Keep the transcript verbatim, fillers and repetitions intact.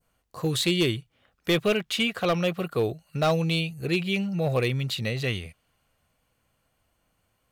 खौसेयै, बेफोर थि खालामनायफोरखौ नावनि रिगिं महरै मिन्थिनाय जायो।